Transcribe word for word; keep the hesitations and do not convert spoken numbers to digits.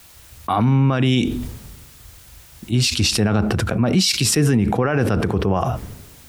あんまり意識してなかったとか、まあ、意識せずに来られたってことは